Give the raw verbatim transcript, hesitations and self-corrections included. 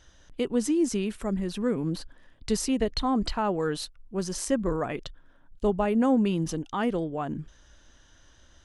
It was easy, from his rooms, to see that Tom Towers was a sybarite, though by no means an idle one.